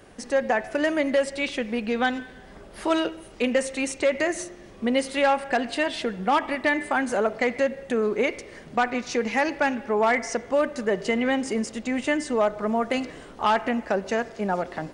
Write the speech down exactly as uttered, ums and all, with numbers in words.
That film industry should be given full industry status. Ministry of Culture should not return funds allocated to it, but it should help and provide support to the genuine institutions who are promoting art and culture in our country.